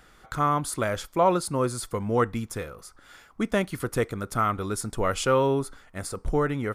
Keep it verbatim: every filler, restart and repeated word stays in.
com slash flawless noises for more details. We thank you for taking the time to listen to our shows and supporting your